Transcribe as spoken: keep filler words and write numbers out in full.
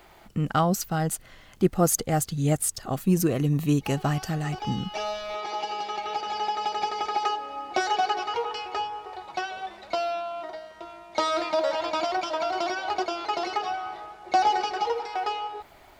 Ausfalls die Post erst jetzt auf visuellem Wege weiterleiten.